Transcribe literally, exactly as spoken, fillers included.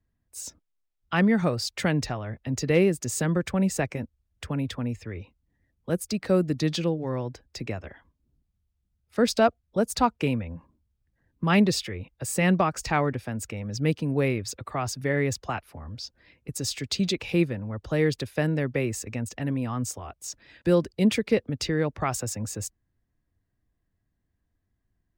I'm your host, Trend Teller, and today is December twenty-second, twenty twenty-three. Let's decode the digital world together. First up, let's talk gaming. Mindustry, a sandbox tower defense game, is making waves across various platforms. It's a strategic haven where players defend their base against enemy onslaughts, build intricate material processing systems,